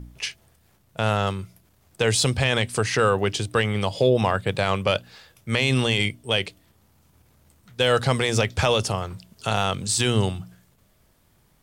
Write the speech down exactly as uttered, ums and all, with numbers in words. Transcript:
Um, there's some panic for sure, which is bringing the whole market down. But mainly, like, there are companies like Peloton, um, Zoom,